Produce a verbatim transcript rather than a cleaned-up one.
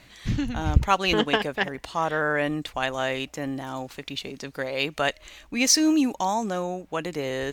uh, probably in the wake of Harry Potter and Twilight and now Fifty Shades of Grey. But we assume you all know what it is.